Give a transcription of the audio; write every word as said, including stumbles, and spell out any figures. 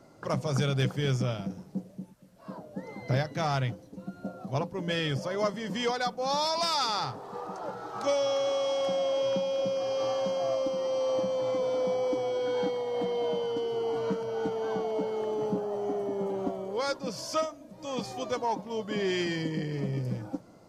Para fazer a defesa. Tá aí a Karen. Bola pro meio. Saiu a Vivi. Olha a bola. Gol! É do Santos Futebol Clube.